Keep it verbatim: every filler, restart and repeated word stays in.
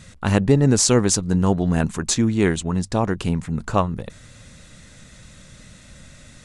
I had been in the service of the nobleman for two years when his daughter came from the convent.